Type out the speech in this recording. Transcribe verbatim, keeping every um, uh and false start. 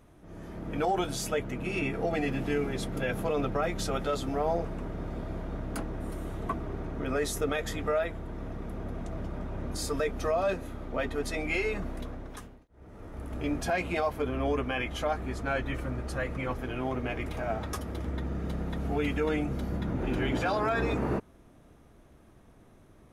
In order to select the gear, all we need to do is put our foot on the brake so it doesn't roll, release the maxi brake, select drive, wait till it's in gear. In taking off at an automatic truck is no different than taking off in an automatic car. All you're doing is you're accelerating,